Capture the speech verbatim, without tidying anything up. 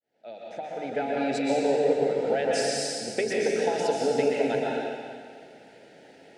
Uh, property values, owner equivalent rents, basically the cost of living in the